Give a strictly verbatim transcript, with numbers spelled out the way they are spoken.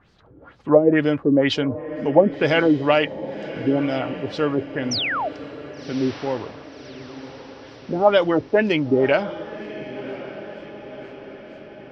variety of information. But once the header is right, then uh, the service can, can move forward. Now that we're sending data,